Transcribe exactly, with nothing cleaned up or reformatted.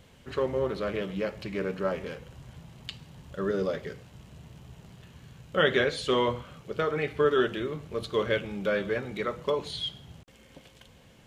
Control mode as I have yet to get a dry hit. I really like it. Alright guys, so without any further ado, let's go ahead and dive in and get up close.